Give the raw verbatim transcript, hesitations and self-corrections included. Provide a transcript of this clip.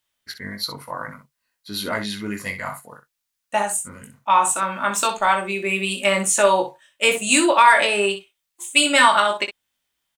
experience so far, and I'm just I just really thank God for it. That's mm-hmm. awesome. I'm so proud of you, baby. And so if you are a female out there